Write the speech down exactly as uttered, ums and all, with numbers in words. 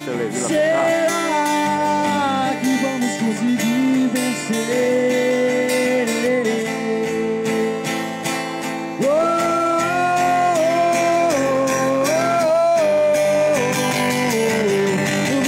Será que vamos conseguir vencer? Oh, oh, oh, oh, oh.